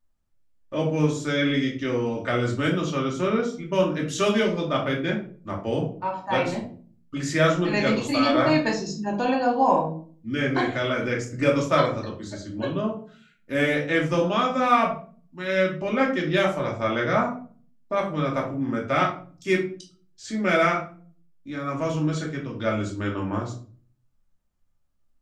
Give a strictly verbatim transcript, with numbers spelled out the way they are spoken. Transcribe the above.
Όπως έλεγε και ο καλεσμένος ώρες-ώρες. Λοιπόν, επεισόδιο ογδόντα πέντε, να πω. Αυτά εντάξει, είναι. Πλησιάζουμε την εκατοστάρα. Γιατί το είπες εσύ, να το έλεγα εγώ. Ναι, ναι, καλά, εντάξει. Την εκατοστάρα θα το πεις εσύ μόνο. Ε, εβδομάδα με πολλά και διάφορα θα έλεγα. Θα έχουμε να τα πούμε μετά. Και σήμερα, για να βάζω μέσα και τον καλεσμένο μας,